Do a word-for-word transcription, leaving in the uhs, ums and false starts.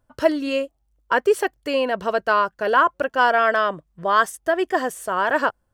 साफल्ये अतिसक्तेन भवता कलाप्रकाराणां वास्तविकः सारः